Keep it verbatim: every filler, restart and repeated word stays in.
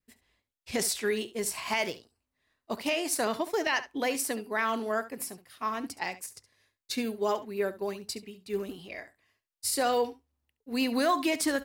history is heading. Okay, so hopefully that lays some groundwork and some context to what we are going to be doing here. So we will get to the